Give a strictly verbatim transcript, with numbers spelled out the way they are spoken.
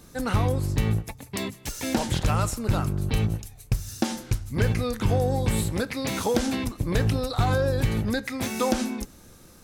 Ein Haus am Straßenrand. Mittelgroß, mittelkrumm, mittelalt, mitteldumm.